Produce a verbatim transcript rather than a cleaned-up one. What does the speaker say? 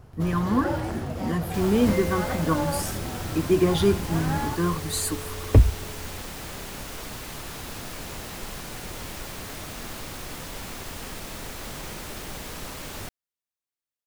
Néanmoins, la fumée devint plus dense et dégageait une odeur de soufre.